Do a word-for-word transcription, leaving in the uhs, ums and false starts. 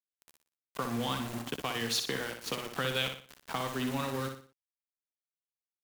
from one just by your Spirit. So I pray that however you want to work